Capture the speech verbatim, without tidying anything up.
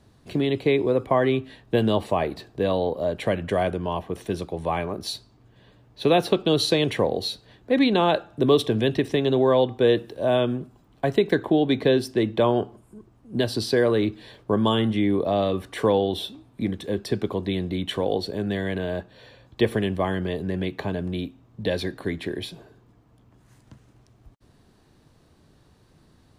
communicate with a party, then they'll fight. They'll uh, try to drive them off with physical violence. So that's hook-nosed sand trolls. Maybe not the most inventive thing in the world, but um, I think they're cool because they don't necessarily remind you of trolls, you know, uh, typical D and D trolls, and they're in a different environment, and they make kind of neat desert creatures.